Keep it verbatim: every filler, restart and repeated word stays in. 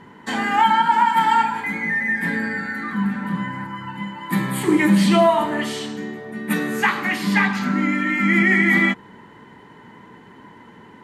Czuję wziąłeś zachwyszać mi.